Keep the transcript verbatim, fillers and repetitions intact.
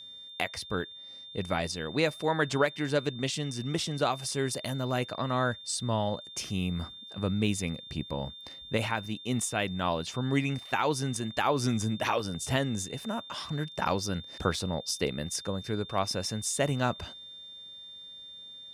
expert advisor. We have former directors of admissions, admissions officers, and the like on our small team of amazing people. They have the inside knowledge from reading thousands and thousands and thousands, tens, if not one hundred thousand personal statements, going through the process and setting up